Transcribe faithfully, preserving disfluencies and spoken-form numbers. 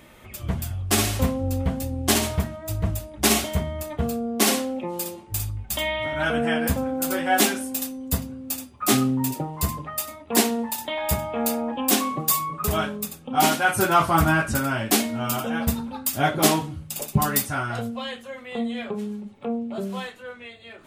I haven't had it. Have they had this? But uh, that's enough on that tonight. Uh, Echo, party time. Let's play it through me and you. Let's play it through me and you.